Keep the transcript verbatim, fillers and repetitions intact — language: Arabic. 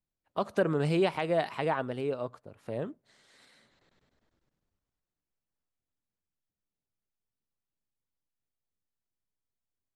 اكتر ما هي حاجة حاجة عملية اكتر، فاهم؟